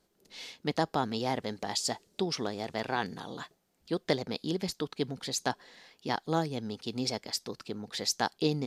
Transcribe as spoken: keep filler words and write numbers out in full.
Me tapaamme Järvenpäässä Tuusulajärven rannalla. Juttelemme ilvestutkimuksesta ja laajemminkin nisäkästutkimuksesta en